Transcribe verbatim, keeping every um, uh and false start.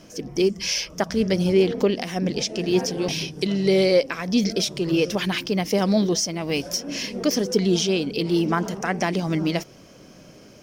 استبداد. تقريبا هذه الكل أهم الإشكاليات اليوم، عديد الإشكاليات وإحنا حكينا فيها منذ سنوات، كثرة اللجان اللي معناتها تعدى عليهم الملف.